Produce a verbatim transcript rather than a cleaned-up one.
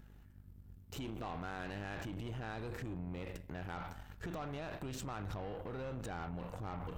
ทีมต่อมานะฮะทีมที่ห้าก็คือเมทนะครับคือตอนนี้กริชมานเขาเริ่มจะหมดความอด